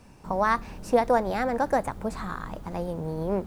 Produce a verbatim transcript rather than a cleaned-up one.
เพราะว่าเชื้อตัวนี้มันก็เกิดจากผู้ชายอะไรอย่างนี้